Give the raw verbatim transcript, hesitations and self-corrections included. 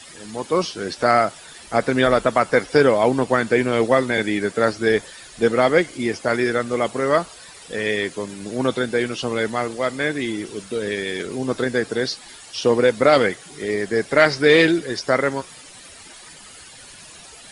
en motos. Está ha terminado la etapa tercero a uno cuarenta y uno de Wallner y detrás de, de Brabec, y está liderando la prueba eh, con uno treinta y uno sobre Mark Wallner y eh, uno treinta y tres sobre Brabec. Eh, detrás de él está remontando